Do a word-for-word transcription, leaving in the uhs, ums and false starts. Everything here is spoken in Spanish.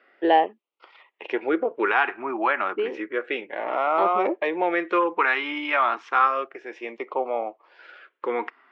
Popular. Es que es muy popular, es muy bueno de ¿Sí? principio a fin. Ah, Ajá. Hay un momento por ahí avanzado que se siente como, como que